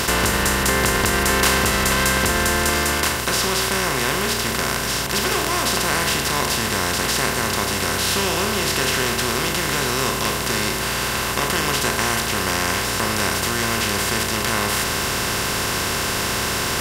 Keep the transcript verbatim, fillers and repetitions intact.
S O S family, I missed you guys. It's been a while since I actually talked to you guys, like sat down and talked to you guys. So let me just get straight into it. Let me give you guys a little update on pretty much the aftermath from that three hundred fifteen pound